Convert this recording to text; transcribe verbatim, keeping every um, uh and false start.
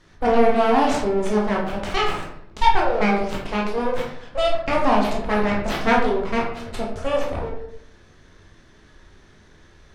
Narrations of our podcast, several largest attachments, make others to point out the hiding path to please them.